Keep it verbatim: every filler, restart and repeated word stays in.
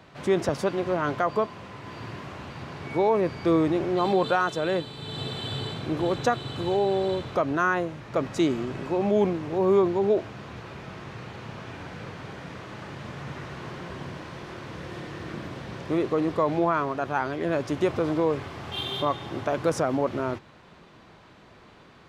chuyên sản xuất những cái hàng cao cấp. Gỗ thì từ những nhóm một A trở lên, gỗ chắc, gỗ cẩm nai, cẩm chỉ, gỗ mun, gỗ hương, gỗ gụ. Quý vị có nhu cầu mua hàng hoặc đặt hàng hãy liên hệ trực tiếp cho chúng tôi hoặc tại cơ sở một là